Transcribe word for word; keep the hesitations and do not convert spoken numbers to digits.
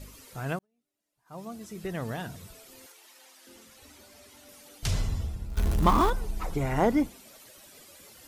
Finally? How long has he been around? Mom? Dad?